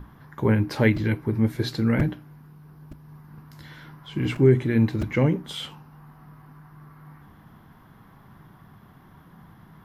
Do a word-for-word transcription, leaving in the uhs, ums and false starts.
go in and tidy it up with Mephiston Red. So just work it into the joints.